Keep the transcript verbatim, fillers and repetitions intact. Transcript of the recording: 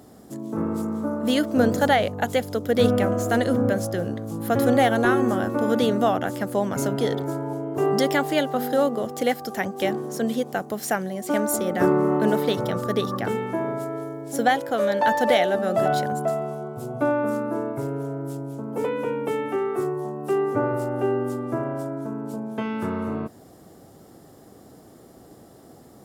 Vi uppmuntrar dig att efter predikan stanna upp en stund för att fundera närmare på hur din vardag kan formas av Gud. Du kan få hjälp av frågor till eftertanke som du hittar på församlingens hemsida under fliken predikan. Så välkommen att ta del av vår gudstjänst.